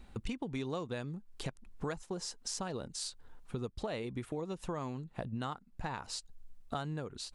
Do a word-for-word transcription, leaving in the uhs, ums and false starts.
The people below them kept breathless silence, for the play before the throne had not passed unnoticed.